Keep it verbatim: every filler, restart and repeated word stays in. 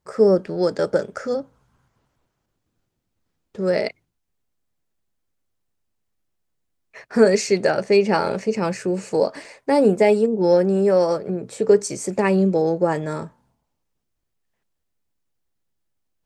课读我的本科。对，是的，非常非常舒服。那你在英国，你有你去过几次大英博物馆呢？